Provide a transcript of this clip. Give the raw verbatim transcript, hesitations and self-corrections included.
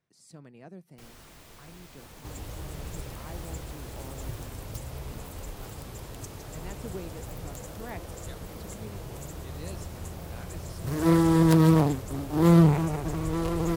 so many other things, I need your help. I won't do all of it. And that's a way that I thought was correct. Yep. To communicate. It is. That is